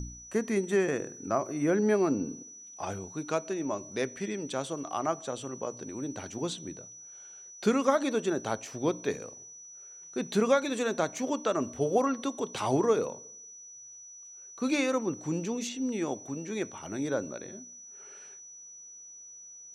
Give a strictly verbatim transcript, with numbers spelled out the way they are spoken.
그때 이제 열 명은 아유, 거기 갔더니 막 네피림 자손, 아낙 자손을 봤더니 우린 다 죽었습니다. 들어가기도 전에 다 죽었대요. 그 들어가기도 전에 다 죽었다는 보고를 듣고 다 울어요. 그게 여러분 군중 심리요, 군중의 반응이란 말이에요.